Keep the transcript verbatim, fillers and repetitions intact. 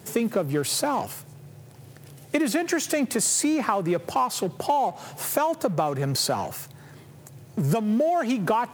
think of yourself. It is interesting to see how the Apostle Paul felt about himself. The more he got